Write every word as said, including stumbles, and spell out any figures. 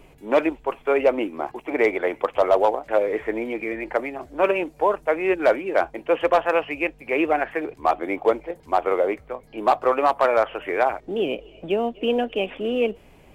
No le importó a ella misma. ¿Usted cree que le importa la guagua? Ese niño que viene en camino, no le importa, viven la vida. Entonces pasa lo siguiente, que ahí van a ser más delincuentes, más drogadictos y más problemas para la sociedad. Mire, yo opino que aquí el